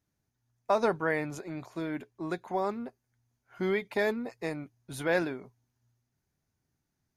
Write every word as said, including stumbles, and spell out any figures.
Other brands include Liquan, Huiquan and Xuelu.